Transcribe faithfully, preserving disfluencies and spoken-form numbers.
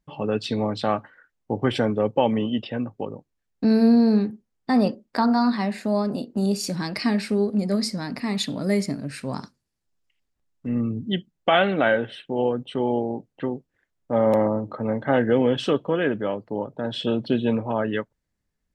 好的情况下，我会选择报名一天的活动。嗯，那你刚刚还说你你喜欢看书，你都喜欢看什么类型的书啊？嗯，一般来说就就，嗯、可能看人文社科类的比较多，但是最近的话也